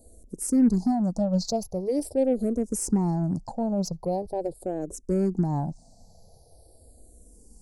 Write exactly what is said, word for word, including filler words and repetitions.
It seemed to him that there was just the least little hint of a smile in the corners of Grandfather Frog's big mouth.